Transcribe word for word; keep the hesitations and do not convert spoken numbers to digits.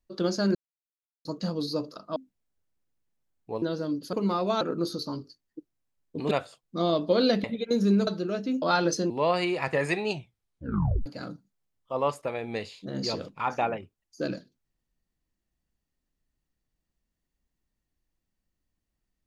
مثلا سنتيها بالظبط، او والله مثلا بناكل مع بعض نص سنتي. نفسه اه بقول لك نيجي ننزل نقعد دلوقتي واعلى سن. والله هتعزمني؟ يا عم خلاص تمام ماشي، ماشي يلا يلا. عدى عليا. سلام.